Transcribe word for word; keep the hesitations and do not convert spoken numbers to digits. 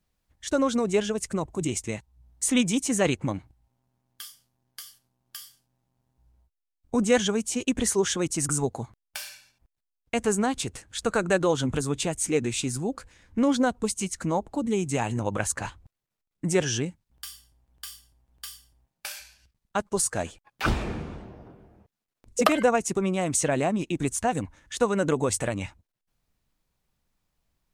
что нужно удерживать кнопку действия. Следите за ритмом. Удерживайте и прислушивайтесь к звуку. Это значит, что когда должен прозвучать следующий звук, нужно отпустить кнопку для идеального броска. Держи. Отпускай. Теперь давайте поменяемся ролями и представим, что вы на другой стороне.